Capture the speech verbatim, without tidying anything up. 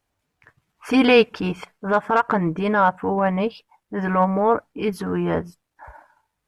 Tilaykit, d afraq n ddin ɣef uwanek d lumuṛ izuyaz.